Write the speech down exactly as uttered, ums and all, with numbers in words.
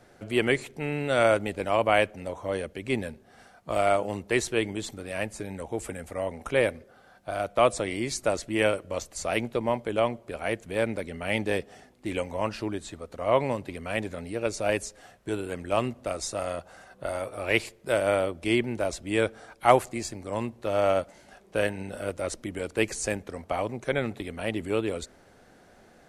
Wir möchten äh, mit den Arbeiten noch heuer beginnen. Äh, und deswegen müssen wir die einzelnen noch offenen Fragen klären. Äh, Tatsache ist, dass wir, was das Eigentum anbelangt, bereit wären, der Gemeinde die Longan-Schule zu übertragen. Und die Gemeinde dann ihrerseits würde dem Land das äh, äh, Recht äh, geben, dass wir auf diesem Grund äh, den, äh, das Bibliothekszentrum bauen können. Und die Gemeinde würde als